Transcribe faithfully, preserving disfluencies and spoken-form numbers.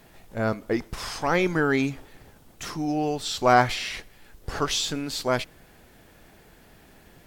um, a primary tool slash person slash